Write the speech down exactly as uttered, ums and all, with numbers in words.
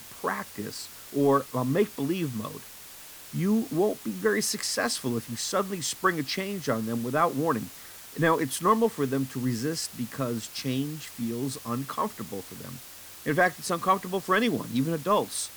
practice or a make-believe mode. You won't be very successful if you suddenly spring a change on them without warning. Now, it's normal for them to resist because change feels uncomfortable for them. In fact, it's uncomfortable for anyone, even adults.